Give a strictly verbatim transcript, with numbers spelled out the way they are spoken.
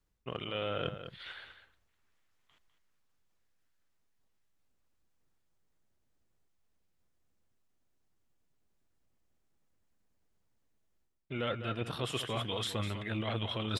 ولا؟ لا، ده ده تخصص لوحده اصلا، ده مجال لوحده خالص.